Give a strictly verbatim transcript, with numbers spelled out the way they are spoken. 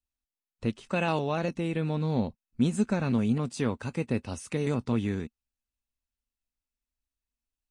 敵から追われている者を、自らの命を懸けて助けようという。